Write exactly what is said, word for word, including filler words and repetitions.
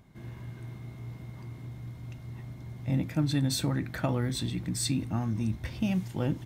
And it comes in assorted colors, as you can see on the pamphlet.